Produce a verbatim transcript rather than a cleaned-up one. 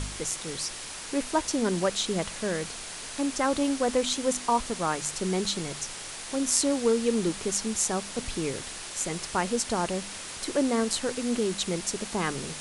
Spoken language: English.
sisters, reflecting on what she had heard, and doubting whether she was authorized to mention it, when Sir William Lucas himself appeared, sent by his daughter, to announce her engagement to the family.